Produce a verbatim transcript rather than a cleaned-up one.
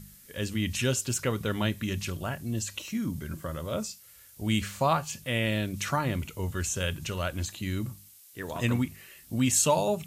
as we just discovered there might be a gelatinous cube in front of us. We fought and triumphed over said gelatinous cube. You're welcome. And we, we solved